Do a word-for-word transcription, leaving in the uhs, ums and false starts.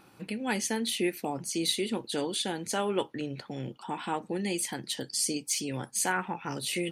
環境衛生署防治鼠從早上週六連同學校管理層巡視慈雲山學校村